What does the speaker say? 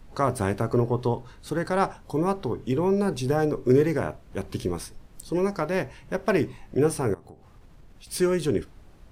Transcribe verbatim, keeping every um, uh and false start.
か在宅のこと、それからこの後いろんな時代のうねりがやってきます。その中でやっぱり皆さんがこう必要以上に